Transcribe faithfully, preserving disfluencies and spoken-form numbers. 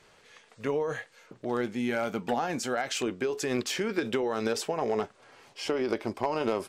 door where the uh, the blinds are actually built into the door on this one. I want to show you the component of